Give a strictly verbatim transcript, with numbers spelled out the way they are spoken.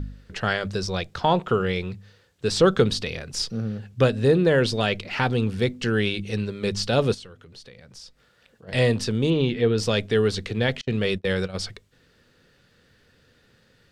Triumph is like conquering the circumstance, mm-hmm. but then there's like having victory in the midst of a circumstance. Right. And to me, it was like there was a connection made there that I was like,